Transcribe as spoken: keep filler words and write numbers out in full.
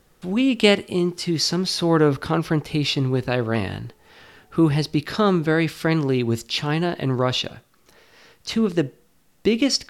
we get into some sort of confrontation with Iran, who has become very friendly with China and Russia, two of the biggest